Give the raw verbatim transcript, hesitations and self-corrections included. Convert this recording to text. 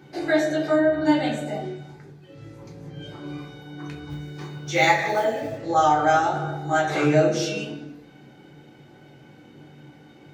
Christopher Livingston. Jacqueline Lara Mateoshi.